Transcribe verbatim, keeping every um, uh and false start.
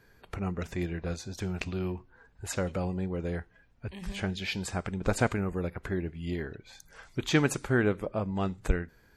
Penumbra Theatre does, is doing with Lou and Sarah Bellamy, where they're a mm-hmm. transition is happening, but that's happening over like a period of years. With Jim, it's a period of a month or